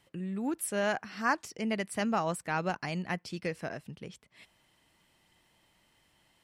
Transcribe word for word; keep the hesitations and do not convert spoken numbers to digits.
Luze hat in der Dezemberausgabe einen Artikel veröffentlicht.